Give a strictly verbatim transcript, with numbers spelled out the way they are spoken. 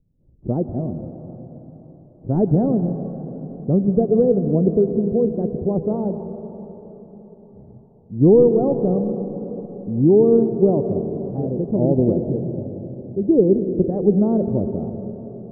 Try telling you. Try telling you. Don't just bet the Ravens. one to thirteen points got you plus odds. You're welcome. You're welcome. Had it all the way. They did, but that was not at plus odds.